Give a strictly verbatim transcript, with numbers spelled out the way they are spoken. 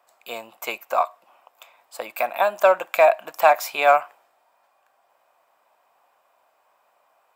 in TikTok. So you can enter the, the text here.